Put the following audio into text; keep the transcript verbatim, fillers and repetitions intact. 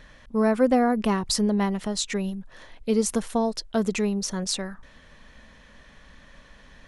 Wherever there are gaps in the manifest dream, it is the fault of the dream sensor.